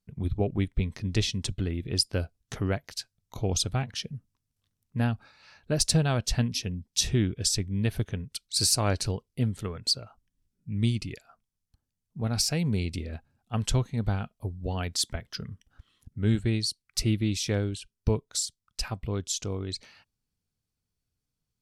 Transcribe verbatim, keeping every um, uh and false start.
with what we've been conditioned to believe is the correct course of action. Now, let's turn our attention to a significant societal influencer, media. When I say media, I'm talking about a wide spectrum. Movies, T V shows, books, tabloid stories.